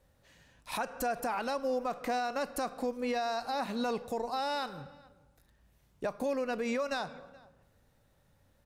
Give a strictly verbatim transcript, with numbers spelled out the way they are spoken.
حتى تعلموا مكانتكم يا أهل القرآن. يقول نبينا